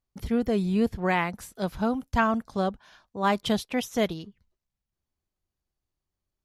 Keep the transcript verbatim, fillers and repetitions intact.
through the youth ranks of hometown club Leicester City.